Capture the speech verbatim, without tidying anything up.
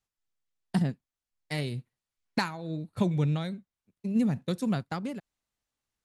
À, ê, tao không muốn nói nhưng mà nói chung là tao biết là